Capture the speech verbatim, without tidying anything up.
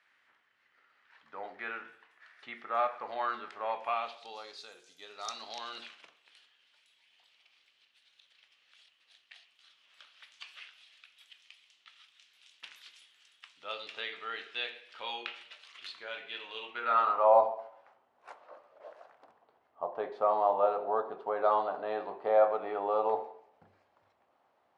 Don't get it, keep it off the horns if at all possible. Like I said, if you get it on the horns, doesn't take a very thick coat, just got to get a little bit on it all. I'll take some, I'll let it work its way down that nasal cavity a little.